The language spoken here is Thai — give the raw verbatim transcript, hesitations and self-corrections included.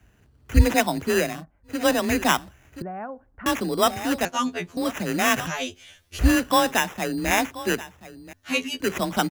พี่ไม่ใช่ของพี่นะพี่ก็จะไม่จับแล้วถ้าสมมติว่าพี่จะต้องไปพูดใส่หน้าใครพี่ก็จะใส่แมสปิดให้พี่ปิดสองสาม